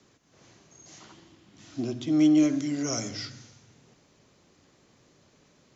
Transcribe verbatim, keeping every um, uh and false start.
Да ты меня обижаешь.